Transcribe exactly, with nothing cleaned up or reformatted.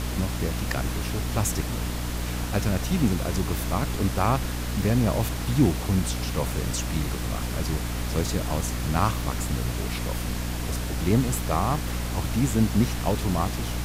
noch der gigantische Plastikmüll. Alternativen sind also gefragt und da werden ja oft Biokunststoffe ins Spiel gebracht, also solche aus nachwachsenden Rohstoffen. Das Problem ist da, auch die sind nicht automatisch